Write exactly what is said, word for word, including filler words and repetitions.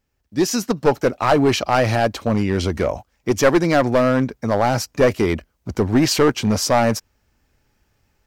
This is the book that I wish I had twenty years ago. It's everything I've learned in the last decade with the research and the science.